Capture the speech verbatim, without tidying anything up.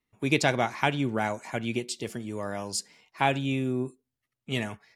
We could talk about how do you route, how do you get to different U R Ls? How do you, you know,